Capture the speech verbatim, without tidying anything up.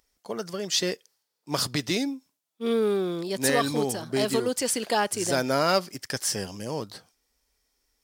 כל הדברים שמכבידים, mm, יצאו נעלמו. החוצה, בדיוק. האבולוציה סילקה עתידה. זנב התקצר מאוד.